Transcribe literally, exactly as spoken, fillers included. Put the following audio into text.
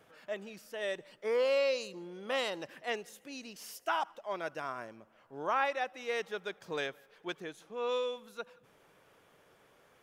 And he said, amen. And Speedy stopped on a dime right at the edge of the cliff with his hooves